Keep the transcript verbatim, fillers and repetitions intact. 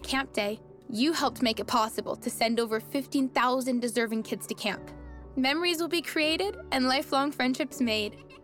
Camp Day, you helped make it possible to send over fifteen thousand deserving kids to camp. Memories will be created and lifelong friendships made.